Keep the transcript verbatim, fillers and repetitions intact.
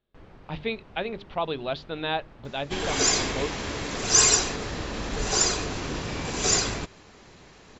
I think I think it's probably less than that, but I think that was close.